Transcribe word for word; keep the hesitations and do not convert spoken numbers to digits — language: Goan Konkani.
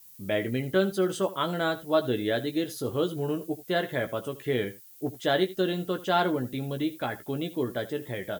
बॅडमिंटन चडसो आंगणांत वा दर्यादेगेर सहज म्हुणून उक्त्यार खेळपाचो खेळ, उपचारीक तरेन तो चार वण्टींमदीं काटकोनी कोर्टाचेर खेळटात.